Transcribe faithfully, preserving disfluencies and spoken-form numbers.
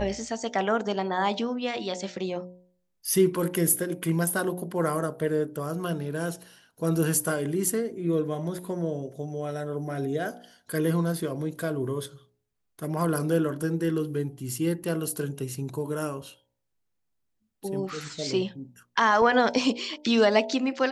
A veces hace calor, de la nada lluvia y hace frío. Sí, porque este, el clima está loco por ahora, pero de todas maneras, cuando se estabilice y volvamos como, como a la normalidad, Cali es una ciudad muy calurosa. Estamos hablando del orden de los veintisiete a los treinta y cinco grados. Siempre es Uf, sí. calorcito. Ah, bueno, igual aquí en mi pueblo